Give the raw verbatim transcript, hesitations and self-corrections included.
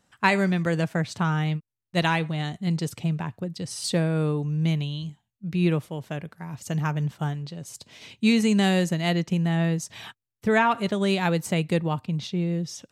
I remember the first time that I went and just came back with just so many beautiful photographs and having fun just using those and editing those. Throughout Italy, I would say good walking shoes.